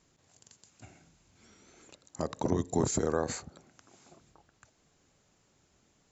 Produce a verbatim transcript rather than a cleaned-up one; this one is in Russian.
открой кофе раф